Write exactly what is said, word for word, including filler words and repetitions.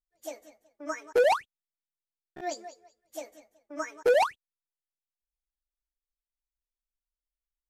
two, one, three, two, one.